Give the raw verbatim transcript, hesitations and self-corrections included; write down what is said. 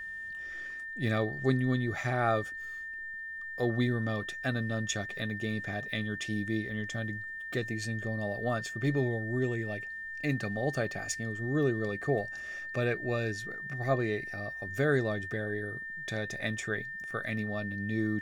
You know, when you, when you have a Wii remote and a nunchuck and a gamepad and your T V and you're trying to get these things going all at once, for people who are really like into multitasking, it was really, really cool. But it was probably a, a very large barrier to, to entry for anyone new